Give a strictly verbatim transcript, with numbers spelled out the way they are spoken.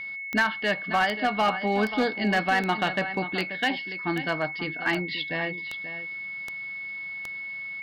Nach Dirk Walter war Bosel in der Weimarer Republik rechtskonservativ eingestellt.